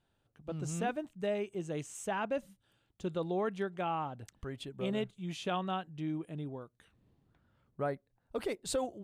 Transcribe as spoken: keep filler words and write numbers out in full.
But mm-hmm. the seventh day is a Sabbath to the Lord your God. Preach it, brother. In it you shall not do any work. Right. Okay, so